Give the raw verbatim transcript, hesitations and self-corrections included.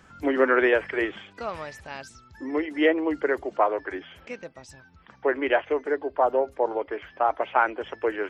Muy buenos días, Cris. ¿Cómo estás? Muy bien, muy preocupado, Cris. ¿Qué te pasa? Pues mira, estoy preocupado por lo que está pasando, pues yo